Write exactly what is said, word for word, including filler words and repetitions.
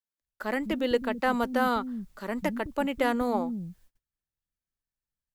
Current bill கட்டாம தான் கரண்ட cut பண்ணிட்டானோ?